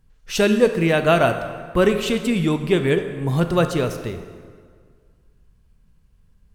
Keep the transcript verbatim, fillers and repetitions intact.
शल्य क्रियागारात परीक्षेची योग्य वेळ महत्त्वाची असते.